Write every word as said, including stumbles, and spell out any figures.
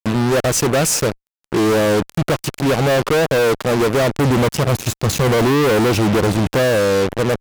il est assez basse. Et euh, tout particulièrement encore euh, quand il y avait un peu de matière en suspension dans l'eau, euh, là j'ai eu des résultats euh, vraiment